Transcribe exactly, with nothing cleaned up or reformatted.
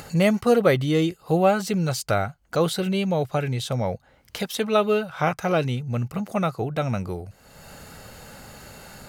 नेमफोर बायदियै हौवा जिम्नास्टा गावसोरनि मावफारिनि समाव खेबसेब्लाबो हा-थालानि मोनफ्रोम खनाखौ दांनांगौ।